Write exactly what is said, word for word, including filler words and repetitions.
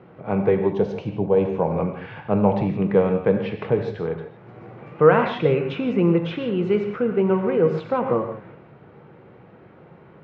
and they will just keep away from them and not even go and venture close to it. For Ashley, choosing the cheese is proving a real struggle.